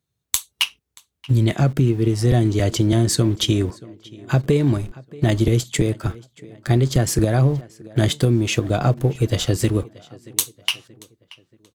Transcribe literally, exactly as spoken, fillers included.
Nyine apu ibiri z'erangi ya kinyaatsi omu kiibo. Apu emwe naagiraho ekicweka kandi ekyasigaraho naakita omu maisho ga apu etashazirweho.